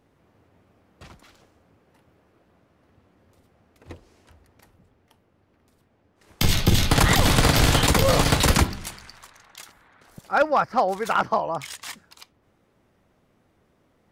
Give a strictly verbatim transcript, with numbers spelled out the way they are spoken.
哎，我操！我被打倒了。